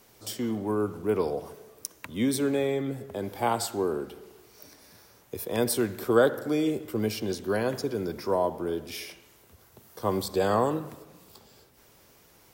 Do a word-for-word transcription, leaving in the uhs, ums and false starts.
Two-word riddle, username and password. If answered correctly, permission is granted and the drawbridge comes down.